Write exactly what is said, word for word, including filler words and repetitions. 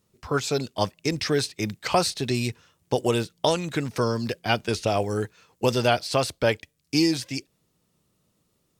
person of interest in custody, but what is unconfirmed at this hour, whether that suspect is the